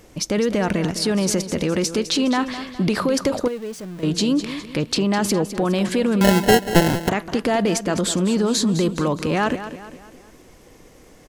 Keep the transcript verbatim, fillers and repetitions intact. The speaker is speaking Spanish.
El Ministerio de Relaciones Exteriores de China dijo este jueves en Beijing que China se opone firmemente a la práctica de Estados Unidos de bloquear